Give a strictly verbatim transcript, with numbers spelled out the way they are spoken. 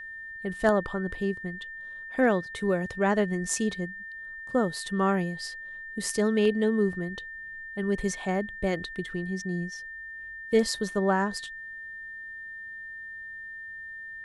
It fell upon the pavement, hurled to earth rather than seated, close to Marius, who still made no movement, and with his head bent between his knees. This was the last